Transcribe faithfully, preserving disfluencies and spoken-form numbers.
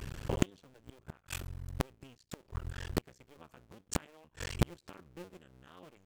foundation that you have with these tools. Because if you have a good title, you start building a knowledge